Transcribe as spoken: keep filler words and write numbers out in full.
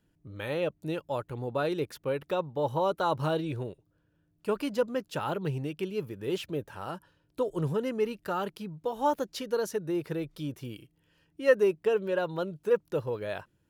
मैं अपने automobile expert का बहुत आभारी हूँ क्योंकि जब मैं चार महीने के लिए विदेश में था तो उन्होंने मेरी कार की बहुत अच्छी तरह से देखरेख की थी। यह देख कर मेरा मन तृप्त हो गया।